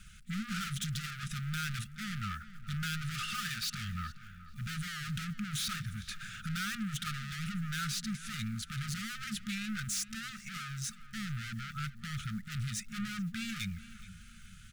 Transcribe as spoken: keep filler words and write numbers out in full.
You have to deal with a man of honor, a man of the highest honor. Above all, don't lose sight of it. A man who's done a lot of nasty things, but has always been and still is honorable at bottom in his inner being.